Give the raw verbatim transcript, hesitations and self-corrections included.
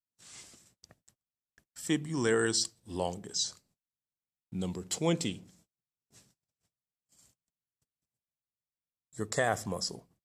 Fibularis longus. Number twenty, your calf muscle.